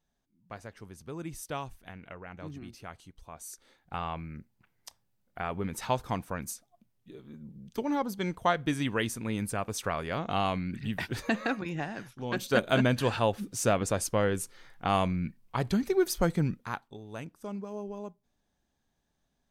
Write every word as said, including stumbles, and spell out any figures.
bisexual visibility stuff and around mm-hmm. L G B T I Q plus um, uh, Women's Health Conference. Thorn Harbour's been quite busy recently in South Australia. Um, you've we have launched a, a mental health service, I suppose. Um, I don't think we've spoken at length on Well Well Well